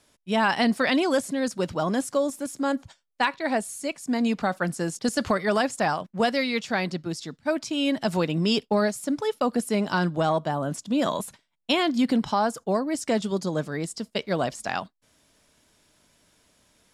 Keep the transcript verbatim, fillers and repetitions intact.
Yeah, and for any listeners with wellness goals this month, Factor has six menu preferences to support your lifestyle. Whether you're trying to boost your protein, avoiding meat, or simply focusing on well-balanced meals. And you can pause or reschedule deliveries to fit your lifestyle.